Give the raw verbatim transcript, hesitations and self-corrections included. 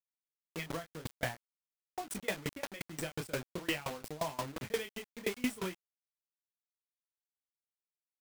in retrospect. Once again, we can't make these episodes three hours long. They, they easily